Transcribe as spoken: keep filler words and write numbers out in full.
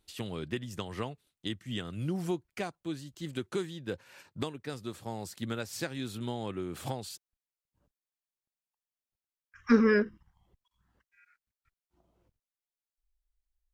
d'Élise Dangean. Et puis un nouveau cas positif de Covid dans le quinze de France qui menace sérieusement le France. Mmh.